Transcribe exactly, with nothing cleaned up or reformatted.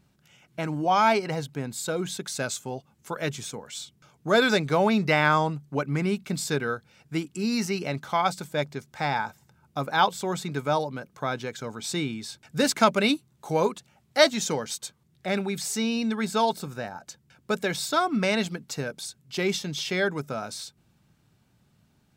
and why it has been so successful for EduSource. Rather than going down what many consider the easy and cost-effective path of outsourcing development projects overseas, this company, quote, EduSourced, and we've seen the results of that. But there's some management tips Jason shared with us